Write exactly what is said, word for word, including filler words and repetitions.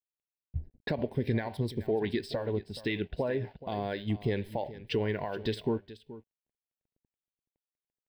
Couple quick announcements before we get started with the state of play. Uh, you can follow, join our Discord